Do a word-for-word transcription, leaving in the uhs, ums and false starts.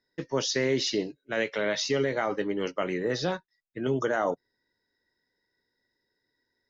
que posseeixin la declaració legal de minusvalidesa en un grau